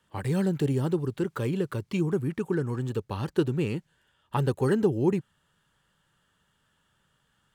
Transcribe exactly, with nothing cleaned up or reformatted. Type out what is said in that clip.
அடையாளம் தெரியாத ஒருத்தர் கையில கத்தியோட வீட்டுக்குள்ள நுழைஞ்சத பார்த்ததுமே அந்த குழந்தை ஓடி